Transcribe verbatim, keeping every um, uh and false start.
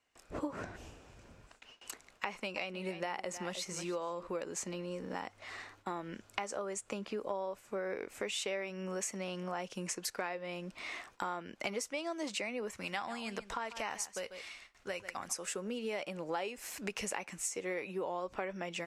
Whew. I think I needed that as much as you all who are listening needed that. Um, as always, thank you all for, for sharing, listening, liking, subscribing, um, and just being on this journey with me, not only in the podcast, but like on social media, in life, because I consider you all a part of my journey.